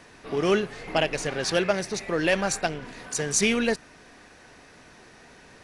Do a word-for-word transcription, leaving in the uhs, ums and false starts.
Curul para que se resuelvan estos problemas tan sensibles.